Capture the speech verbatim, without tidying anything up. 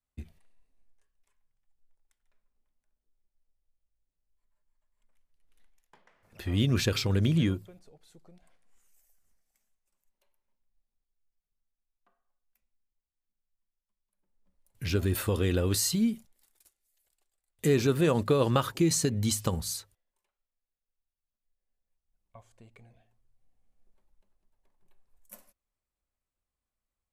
Puis nous cherchons le milieu. Je vais forer là aussi, et je vais encore marquer cette distance.